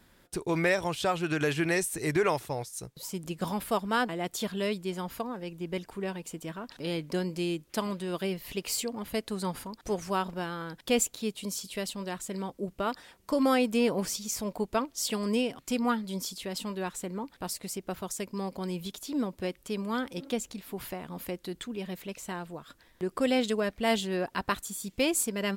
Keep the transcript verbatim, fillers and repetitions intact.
au maire en charge de la jeunesse et de l'enfance. C'est des grands formats, elle attire l'œil des enfants avec des belles couleurs, et cetera. Et elle donne des temps de réflexion en fait aux enfants pour voir ben, qu'est-ce qui est une situation de harcèlement ou pas, comment aider aussi son copain si on est témoin d'une situation de harcèlement, parce que c'est pas forcément qu'on est victime, mais on peut être témoin et qu'est-ce qu'il faut faire en fait, tous les réflexes à avoir. Le collège de Waplage a participé, c'est Madame